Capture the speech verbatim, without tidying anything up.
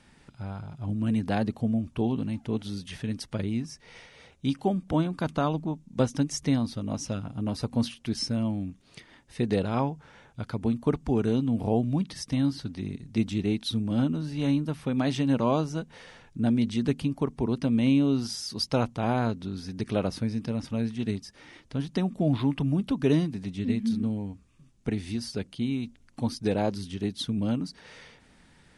a, a humanidade como um todo, né, em todos os diferentes países, e compõe um catálogo bastante extenso. A nossa, a nossa Constituição Federal acabou incorporando um rol muito extenso de, de direitos humanos e ainda foi mais generosa na medida que incorporou também os, os tratados e declarações internacionais de direitos. Então, a gente tem um conjunto muito grande de direitos uhum. no, previstos aqui, considerados direitos humanos,